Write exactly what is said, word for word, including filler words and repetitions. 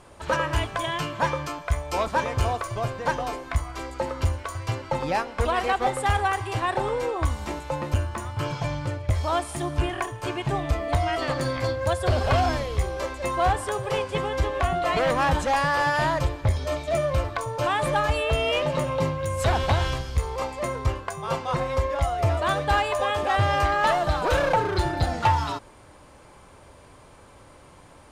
Bos Dekos, Bos Dekos. Yang keluarga besar Wargi Harum. Bos supir Cibitung yang mana? Bos supir. Bos supir Cibitung Mangga. Bu Hajat. Mas Toib. Mama Angel ya. Bang Toib Mangga.